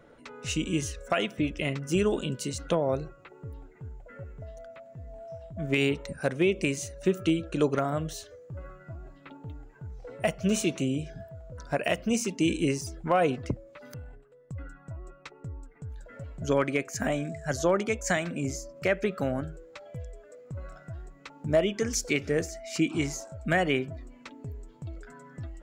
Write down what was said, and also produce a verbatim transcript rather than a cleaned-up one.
She is five feet and zero inches tall. Weight, her weight is fifty kilograms. Ethnicity, her ethnicity is white. Zodiac sign, her zodiac sign is Capricorn. Marital status, she is married.